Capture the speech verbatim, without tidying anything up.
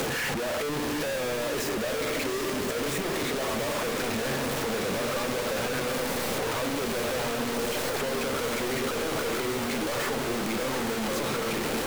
या इन इस इदारे के पॉलिसियों के खिलाफ बात करते हैं उन्हें गलत कहा जाता है, उठा लिया जाता है, टॉर्चर करके कत्ल करके उनकी लाशों को वीरानों में मसल करके